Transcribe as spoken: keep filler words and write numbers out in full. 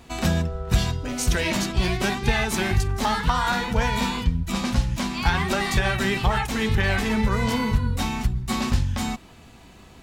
Make straight in the desert a highway, and let every heart prepare him room.